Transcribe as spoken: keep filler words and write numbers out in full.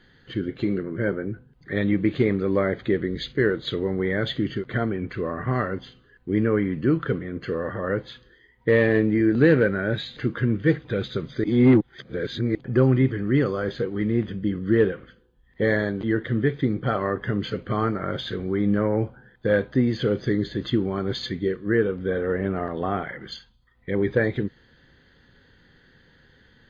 to the kingdom of heaven, and you became the life-giving Spirit. So when we ask you to come into our hearts, we know you do come into our hearts, and you live in us to convict us of the evil that we don't even realize that we need to be rid of. And your convicting power comes upon us, and we know that these are things that you want us to get rid of that are in our lives. And we thank Him.